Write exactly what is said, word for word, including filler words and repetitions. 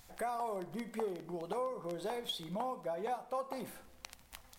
Carole Dupier Bourdeau, Joseph Simon Gaillard Tentif.